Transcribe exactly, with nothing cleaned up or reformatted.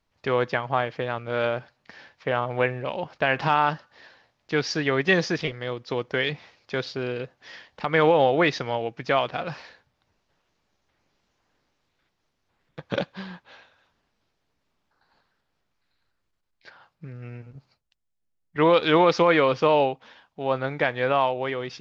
对我讲话也非常的非常温柔，但是他就是有一件事情没有做对，就是他没有问我为什么我不叫他了。嗯，如果如果说有时候我能感觉到我有一些